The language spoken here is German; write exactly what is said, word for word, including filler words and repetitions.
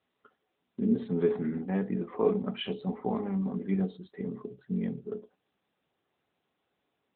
Wir müssen wissen, wer diese Folgenabschätzung vornimmt und wie das System funktionieren wird.